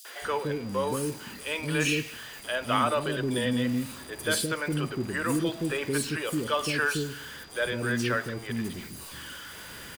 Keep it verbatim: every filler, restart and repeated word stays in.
Go in both English and Arabi Lebanese, a testament to the beautiful tapestry of cultures that enrich our community.